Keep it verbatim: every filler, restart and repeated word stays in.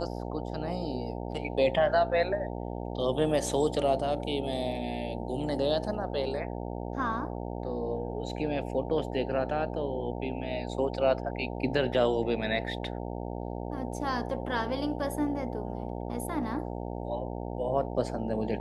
बस कुछ नहीं, बैठा था पहले तो अभी मैं सोच रहा था कि मैं घूमने गया था ना पहले। हाँ। तो उसकी मैं फोटोज देख रहा था, तो अभी मैं सोच रहा था कि किधर जाऊँ अभी मैं नेक्स्ट। अच्छा, तो ट्रैवलिंग पसंद है तुम्हें, ऐसा ना? बहुत बहुत पसंद है मुझे।